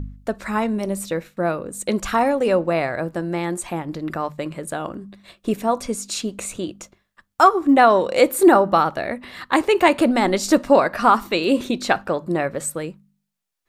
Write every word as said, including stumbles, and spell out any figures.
The Prime Minister froze, entirely aware of the man's hand engulfing his own. He felt his cheeks heat. "Oh, no, it's no bother. I think I can manage to pour coffee," he chuckled nervously.